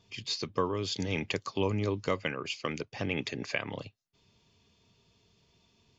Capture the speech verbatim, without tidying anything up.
attributes the borough's name to colonial governors from the Pennington family.